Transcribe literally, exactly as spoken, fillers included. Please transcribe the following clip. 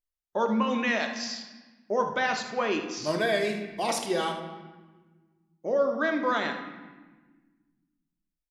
or Monets, or Basquiat, Monet, Basquiat, or Rembrandt.